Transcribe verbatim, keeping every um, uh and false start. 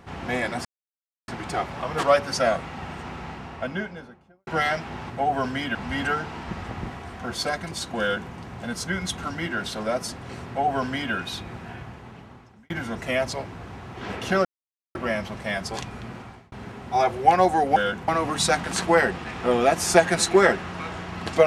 Man, that's gonna be tough. I'm gonna write this out. A Newton is a kilogram over meter, meter per second squared, and it's Newtons per meter, so that's over meters. Meters will cancel. Kilograms will cancel. I'll have one over one, one over second squared. Oh, that's second squared.